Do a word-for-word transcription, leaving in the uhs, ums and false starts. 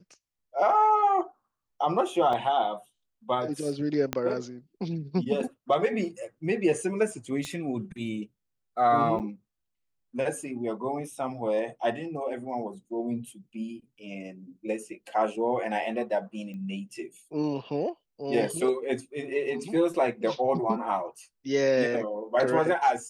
Uh, I'm not sure I have, but it was really embarrassing. Yes, but maybe maybe a similar situation would be, um, mm-hmm. let's say we are going somewhere. I didn't know everyone was going to be in, let's say, casual, and I ended up being in native. Mm-hmm. Mm-hmm. Yeah, so it it, it feels like the odd one out. Yeah, you know, but correct. It wasn't as